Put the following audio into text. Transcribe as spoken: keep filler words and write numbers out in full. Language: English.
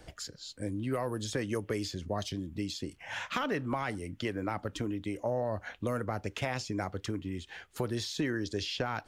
Texas, and you already said your base is Washington, D C. How did Maya get an opportunity or learn about the casting opportunities for this series that shot